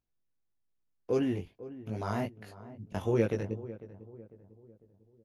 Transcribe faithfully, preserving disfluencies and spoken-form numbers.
قول لي، انا معاك. اخويا كده كده.